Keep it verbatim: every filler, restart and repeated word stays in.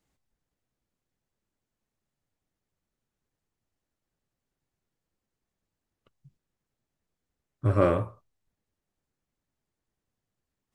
嗯哼，